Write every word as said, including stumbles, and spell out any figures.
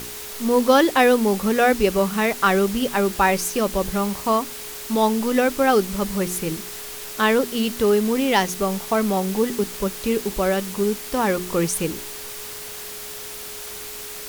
মোগল আৰু মোঘলৰ ব্যৱহাৰ আৰবী আৰু পাৰ্চী অপভ্ৰংশ মঙ্গোলৰ পৰা উদ্ভৱ হৈছিল আৰু ই তৈমুৰি ৰাজবংশৰ মঙ্গোল উৎপত্তিৰ ওপৰত গুৰুত্ব আৰোপ কৰিছিল।